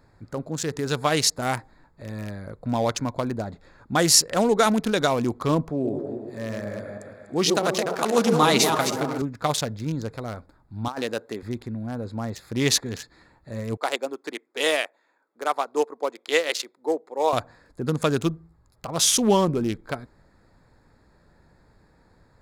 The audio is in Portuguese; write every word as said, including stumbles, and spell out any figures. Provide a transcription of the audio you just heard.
Então, com certeza, vai estar é, com uma ótima qualidade. Mas é um lugar muito legal ali, o campo... É, hoje estava até calor demais, de calça jeans, aquela malha da T V que não é das mais frescas, é, eu carregando tripé, gravador para o podcast, GoPro, tentando fazer tudo, estava suando ali.